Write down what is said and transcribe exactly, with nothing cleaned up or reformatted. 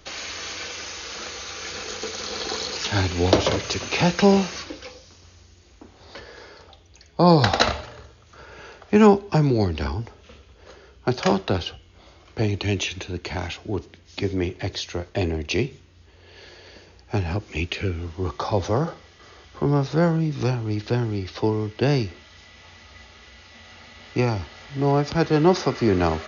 Add water to kettle. Oh, you know, I'm worn down. I thought that paying attention to the cat would give me extra energy and help me to recover from a very, very, very full day. Yeah, no, I've had enough of you now.